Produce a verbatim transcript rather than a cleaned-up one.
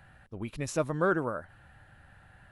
The weakness of a murderer.